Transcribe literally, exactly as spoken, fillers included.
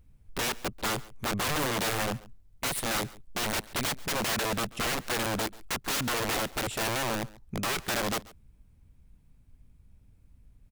ਤੇ ਉੱਤੇ ਵਿਭਿੰਨ ਹੁੰਦੇ ਹਨ। ਇਸ ਲਈ ਇਹ ਵਿਅਕਤੀਗਤ ਭੰਡਾਰੇ ਦੀ ਚੋਣ ਕਰਨ ਦੀ ਅਤੇ ਦੌੜ ਵਾਲੀ ਪਰੇਸ਼ਾਨੀ ਨੂੰ ਦੂਰ ਕਰਨ ਦੀ